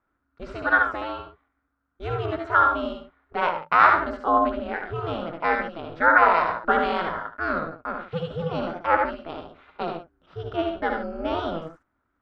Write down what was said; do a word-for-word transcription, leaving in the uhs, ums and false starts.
You see what I'm saying? You mean to tell me that Adam is over here, he naming everything, giraffe, banana, mm, mm, he, he naming everything, and he gave them names